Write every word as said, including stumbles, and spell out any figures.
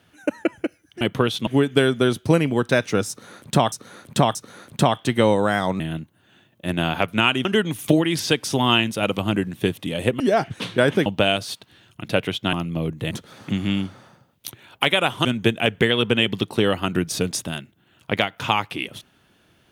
My personal, there, there's plenty more Tetris talks, talks, talk to go around, man, and uh, have not even one hundred forty-six lines out of one hundred fifty. I hit my yeah, yeah, I think best on Tetris nine mode. Mm-hmm. I got a hundred. Been, I've barely been able to clear a hundred since then. I got cocky.